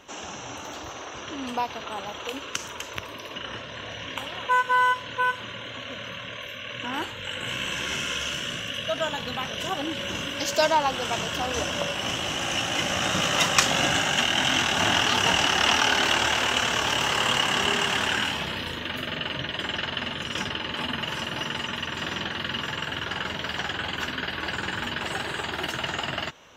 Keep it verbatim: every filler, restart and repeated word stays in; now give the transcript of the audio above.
Baka kalat pun. Hah? Itu dah lagi baka cawan. Itu dah lagi baka cawan.